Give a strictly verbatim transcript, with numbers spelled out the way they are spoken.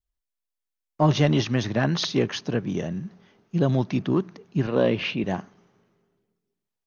Els genis més grans s'hi extravien, i la multitud hi reeixirà.